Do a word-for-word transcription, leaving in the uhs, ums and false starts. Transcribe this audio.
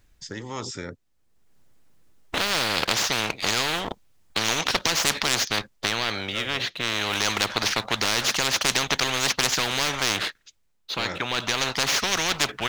Sei você. É, assim, eu nunca passei por isso, né? Tenho amigas que eu lembro da época da faculdade que elas queriam ter pelo menos a experiência uma vez. Só que É. uma delas até chorou depois